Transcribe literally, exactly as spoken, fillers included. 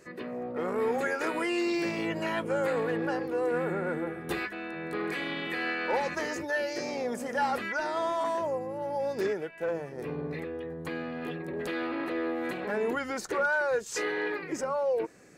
Will we never remember all these names it has blown in the pain? And with the scratch, it's all